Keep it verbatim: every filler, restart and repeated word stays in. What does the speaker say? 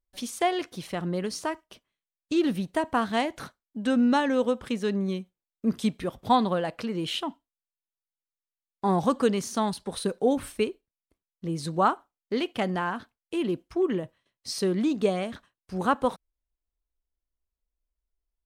ficelle qui fermait le sac, il vit apparaître de malheureux prisonniers qui purent prendre la clé des champs. En reconnaissance pour ce haut fait, les oies, les canards et les poules se liguèrent pour apporter